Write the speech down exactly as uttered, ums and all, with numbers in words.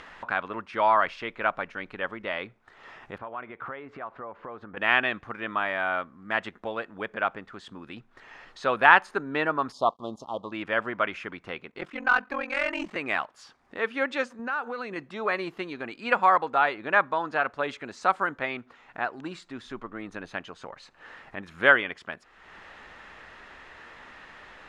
I have a little jar. I shake it up. I drink it every day. If I want to get crazy, I'll throw a frozen banana and put it in my uh, magic bullet and whip it up into a smoothie. So that's the minimum supplements I believe everybody should be taking. If you're not doing anything else, if you're just not willing to do anything, you're going to eat a horrible diet, you're going to have bones out of place, you're going to suffer in pain, at least do Super Greens, an essential source. And it's very inexpensive.